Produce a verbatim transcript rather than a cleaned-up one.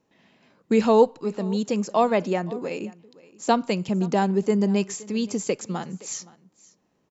We hope, with the meetings already underway, something can be done within the next three to six months.